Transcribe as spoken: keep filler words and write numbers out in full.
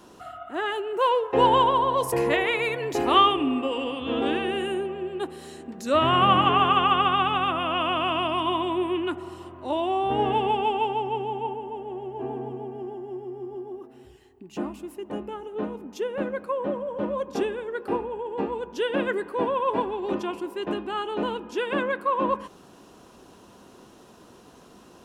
And the walls came tumbling down. Oh, Joshua fit the battle of Jericho, Jericho, Jericho. Joshua fit the battle of Jericho.